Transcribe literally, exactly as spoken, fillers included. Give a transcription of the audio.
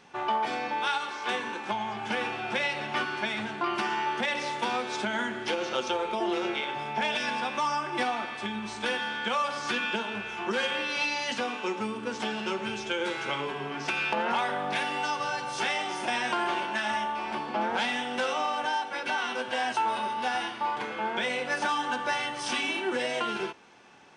Mouse in the cornfield, picking pen. Pitchforks turn just a circle again. Hey, that's a barnyard two-step, do-si-do. Raise up a rookus till the rooster crows. Hark in the woods sing Saturday night. Handled up by the dashboard light. Baby's on the bench, she ready to